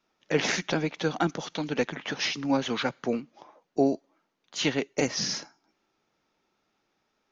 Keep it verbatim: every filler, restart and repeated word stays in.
Elle fut un vecteur important de la culture chinoise au Japon au - s.